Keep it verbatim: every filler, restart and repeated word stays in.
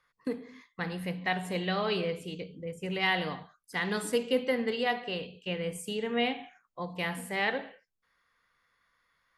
manifestárselo y decir, decirle algo. O sea, no sé qué tendría que, que decirme o que hacer